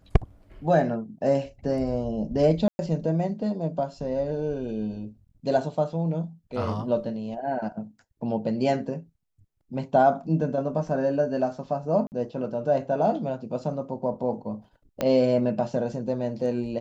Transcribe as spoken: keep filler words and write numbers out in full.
Bueno, este, de hecho, recientemente me pasé el de Last of Us uno, que Ajá. lo tenía como pendiente. Me estaba intentando pasar el de Last of Us dos, de hecho lo tengo que instalar, me lo estoy pasando poco a poco. Eh, me pasé recientemente el